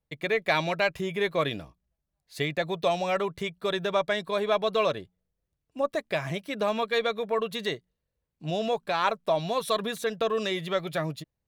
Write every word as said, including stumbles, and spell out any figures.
ଏକରେ କାମଟା ଠିକ୍‌ରେ କରିନ, ସେଇଟାକୁ ତମ ଆଡ଼ୁ ଠିକ୍ କରିଦେବା ପାଇଁ କହିବା ବଦଳରେ, ମତେ କାହିଁକି ଧମକେଇବାକୁ ପଡ଼ୁଚି ଯେ ମୁଁ ମୋ କାର୍ ତମ ସର୍ଭିସ୍ ସେଣ୍ଟରରୁ ନେଇଯିବାକୁ ଚାହୁଁଚି?